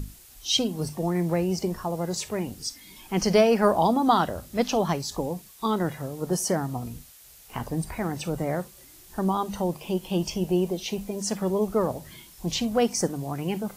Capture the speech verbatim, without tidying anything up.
She was born and raised in Colorado Springs, and today her alma mater, Mitchell High School, honored her with a ceremony. Catherine's parents were there. Her mom told K K T V that she thinks of her little girl when she wakes in the morning and before